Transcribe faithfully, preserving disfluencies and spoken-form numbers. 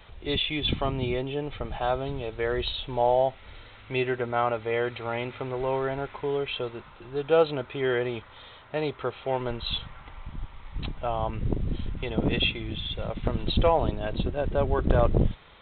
issues from the engine from having a very small metered amount of air drain from the lower intercooler, so that there doesn't appear any any performance um, you know issues uh, from installing that. So that that worked out